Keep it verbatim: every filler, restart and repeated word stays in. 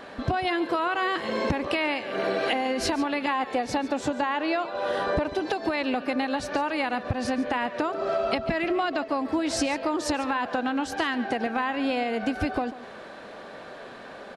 Poi ancora perché eh, siamo legati al Santo Sudario per tutto quello che nella storia ha rappresentato e per il modo con cui si è conservato nonostante le varie difficoltà.